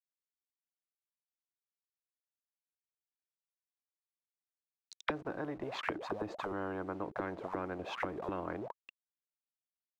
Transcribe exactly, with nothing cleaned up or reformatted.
As the L E D strips in this terrarium are not going to run in a straight line,